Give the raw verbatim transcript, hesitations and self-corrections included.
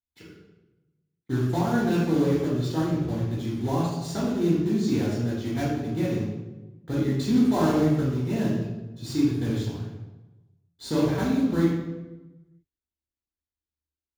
You're far enough away from the starting point that you've lost some of the enthusiasm that you had at the beginning, but you're too far away from the end to see the finish line. So how do you break